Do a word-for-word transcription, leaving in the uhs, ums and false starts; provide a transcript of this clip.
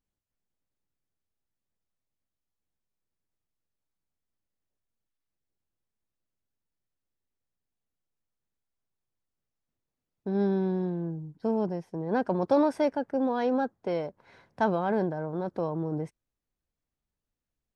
うーん、そうですね。なんか元の性格も相まって、多分あるんだろうなとは思うんです。